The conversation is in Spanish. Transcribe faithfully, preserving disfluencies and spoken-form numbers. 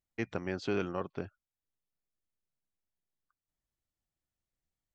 Y también soy del norte.